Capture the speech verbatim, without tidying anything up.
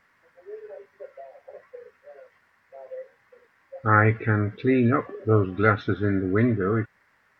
I can clean up those glasses in the window.